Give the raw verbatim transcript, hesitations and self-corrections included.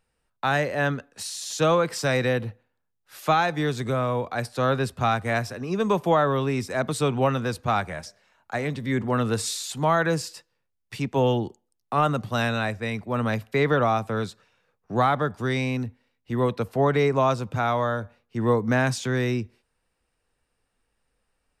I am so excited. Five years ago, I started this podcast, and even before I released episode one of this podcast, I interviewed one of the smartest people on the planet, I think, one of my favorite authors, Robert Greene. He wrote The forty-eight Laws of Power. He wrote Mastery.